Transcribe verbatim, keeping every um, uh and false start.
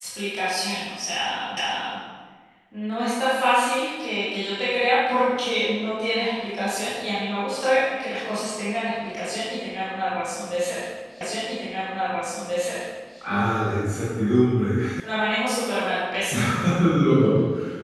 explicación, o sea, da no está fácil que que yo te crea porque no tienes explicación, y a mí me gusta que las cosas tengan explicación y tengan una razón de ser, y tengan una razón de ser. Ah, la incertidumbre. La manejo supermal, pésimo. Lo noto.